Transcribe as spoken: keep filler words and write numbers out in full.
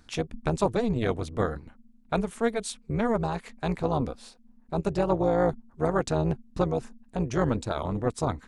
Ship Pennsylvania was burned, and the frigates Merrimac and Columbus, and the Delaware, Raritan, Plymouth, and Germantown were sunk.